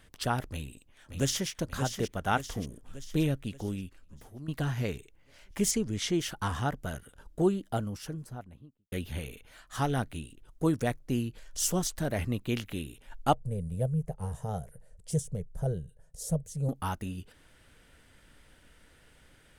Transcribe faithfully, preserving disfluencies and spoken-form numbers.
चार में विशिष्ट खाद्य पदार्थों पेय की कोई भूमिका है। किसी विशेष आहार पर कोई अनुशंसा नहीं की गई है। हालांकि कोई व्यक्ति स्वस्थ रहने के लिए अपने नियमित आहार जिसमें फल, सब्जियों आदि